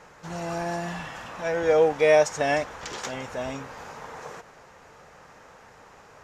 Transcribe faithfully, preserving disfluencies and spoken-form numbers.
Nah, maybe the old gas tank, just anything.